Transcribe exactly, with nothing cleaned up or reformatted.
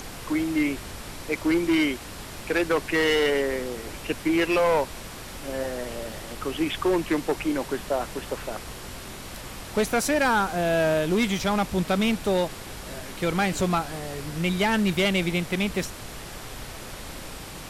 quindi, e quindi credo che, che Pirlo eh, così sconti un pochino questa, questo fatto. Questa sera eh, Luigi c'è un appuntamento eh, che ormai insomma eh, negli anni viene evidentemente